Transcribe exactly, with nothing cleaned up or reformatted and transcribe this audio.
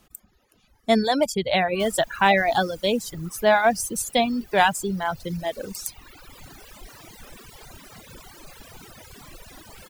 In limited areas at higher elevations, there are sustained grassy mountain meadows.